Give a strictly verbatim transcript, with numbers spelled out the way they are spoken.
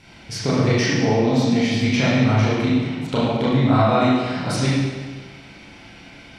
skôr väčšiu voľnosť, než zvyčajne manželky v tom období mávali. Asi